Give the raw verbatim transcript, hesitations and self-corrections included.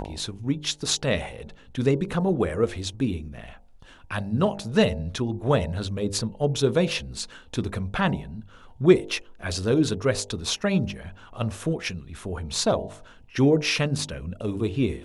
puppies have reached the stairhead do they become aware of his being there, and not then till Gwen has made some observations to the companion which, as those addressed to the stranger, unfortunately for himself, George Shenstone overhears.